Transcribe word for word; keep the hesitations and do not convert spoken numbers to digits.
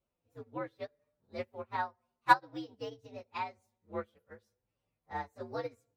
It's a worship. Therefore, how, how do we engage in it as worshipers? Uh, so what is